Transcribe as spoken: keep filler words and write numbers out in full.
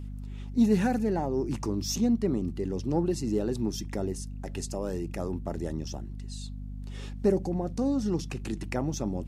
y dejar de lado y conscientemente los nobles ideales musicales a que estaba dedicado un par de años antes. Pero como a todos los que criticamos a Mozart,